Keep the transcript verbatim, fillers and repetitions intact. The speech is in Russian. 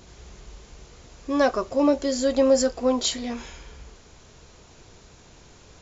на каком эпизоде мы закончили?